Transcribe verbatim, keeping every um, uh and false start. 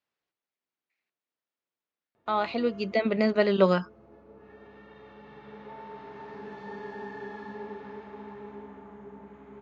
آه، حلو جدًا بالنسبة للغة.